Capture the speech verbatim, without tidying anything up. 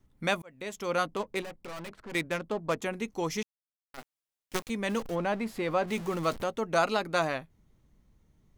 ਮੈਂ ਵੱਡੇ ਸਟੋਰਾਂ ਤੋਂ ਇਲੈਕਟ੍ਰੌਨਿਕਸ ਖ਼ਰੀਦਣ ਤੋਂ ਬਚਣ ਦੀ ਕੋਸ਼ਿਸ਼ ਕਰਦਾ ਹਾਂ ਕਿਉਂਕਿ ਮੈਨੂੰ ਉਹਨਾਂ ਦੀ ਸੇਵਾ ਦੀ ਗੁਣਵੱਤਾ ਤੋਂ ਡਰ ਲੱਗਦਾ ਹੈ।